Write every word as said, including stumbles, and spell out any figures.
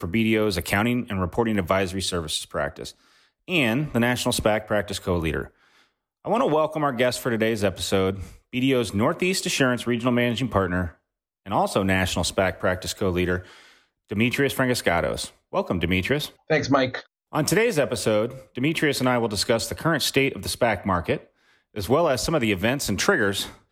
for B D O's accounting and reporting advisory services practice, and the National SPAC Practice Co-Leader. I want to welcome our guest for today's episode, B D O's Northeast Assurance Regional Managing Partner, and also National SPAC Practice Co-Leader, Demetrius Frangiskatos. Welcome, Demetrius. Thanks, Mike. On today's episode, Demetrius and I will discuss the current state of the SPAC market, as well as some of the events and triggers